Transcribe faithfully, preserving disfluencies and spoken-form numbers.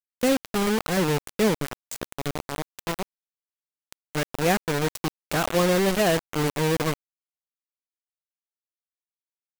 Come, I will kill him. Right afterwards, he got one on the head and he only